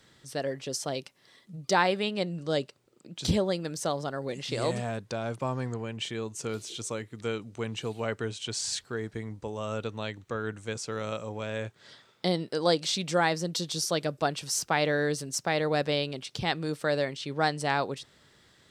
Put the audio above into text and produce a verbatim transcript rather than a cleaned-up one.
that are just like diving and like just killing themselves on our windshield. Yeah, dive bombing the windshield, so it's just like the windshield wipers just scraping blood and like bird viscera away. And like she drives into just like a bunch of spiders and spider webbing, and she can't move further, and she runs out, which